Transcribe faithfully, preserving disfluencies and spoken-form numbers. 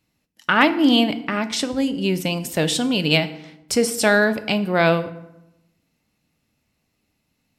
I mean actually using social media to serve and grow